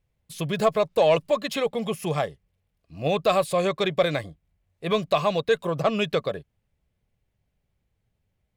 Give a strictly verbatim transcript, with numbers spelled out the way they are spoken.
ସୁବିଧା ପ୍ରାପ୍ତ ଅଳ୍ପ କିଛି ଲୋକଙ୍କୁ ସୁହାଏ, ମୁଁ ତାହା ସହ୍ୟ କରିପାରେ ନାହିଁ ଏବଂ ତାହା ମୋତେ କ୍ରୋଧାନ୍ୱିତ କରେ।